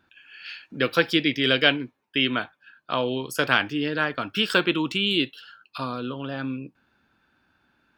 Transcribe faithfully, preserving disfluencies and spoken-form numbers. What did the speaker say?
เดี๋ยวค่อยคิดอีกทีแล้วกันธีมอ่ะเอาสถานที่ให้ได้ก่อนพี่เคยไปดูที่เอ่อโรงแรม